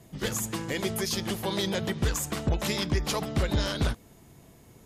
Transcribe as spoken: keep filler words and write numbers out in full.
best. Anything she do for me, not the best. Okay, they chop banana.